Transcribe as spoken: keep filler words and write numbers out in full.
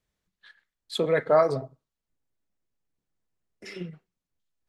Sobre a casa.